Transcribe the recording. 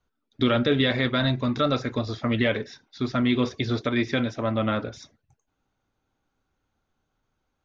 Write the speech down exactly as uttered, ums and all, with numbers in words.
Durante el viaje van encontrándose con sus familiares, sus amigos y sus tradiciones abandonadas.